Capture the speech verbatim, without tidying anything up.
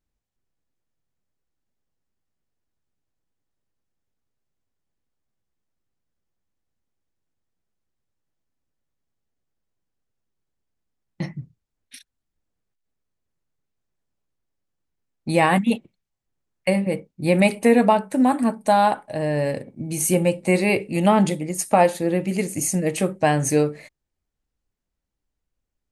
Yani evet, yemeklere baktım ben, hatta e, biz yemekleri Yunanca bile sipariş verebiliriz. İsimleri çok benziyor.